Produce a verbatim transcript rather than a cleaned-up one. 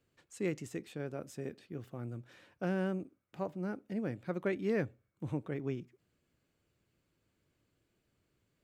C eighty-six show, that's it. You'll find them. Um, apart from that, anyway, have a great year or great week.